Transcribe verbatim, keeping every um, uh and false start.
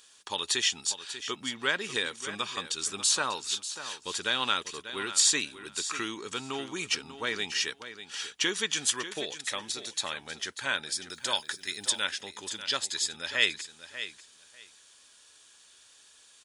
politicians, but we rarely hear from the hunters themselves. Well, today on Outlook, we're at sea with the crew of a Norwegian whaling ship. Joe Fidgen's report comes at a time when Japan is in the dock at the International Court of Justice in The Hague.